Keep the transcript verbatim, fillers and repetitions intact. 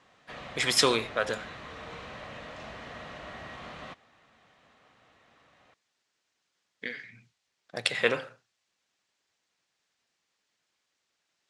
ايش بتسوي بعدها؟ مم. اوكي حلو.